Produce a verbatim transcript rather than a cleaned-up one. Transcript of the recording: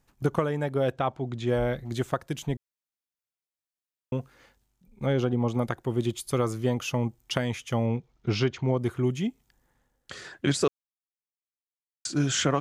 do kolejnego etapu, gdzie, gdzie faktycznie, no jeżeli można tak powiedzieć, coraz większą częścią żyć młodych ludzi? Wiesz co, szeroki